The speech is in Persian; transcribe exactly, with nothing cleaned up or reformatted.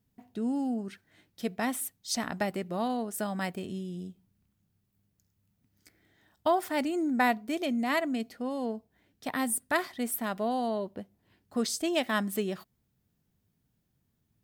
دور که بس شعبده باز آمده ای. آفرین بر دل نرم تو که از بحر ثواب کشته غمزه